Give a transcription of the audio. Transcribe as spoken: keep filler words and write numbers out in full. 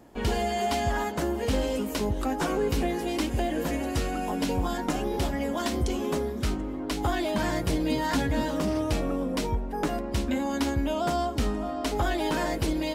Are we friends with the pedophiles? Only one thing, only one thing, only one thing me wanna know. Me wanna know. Only one thing me.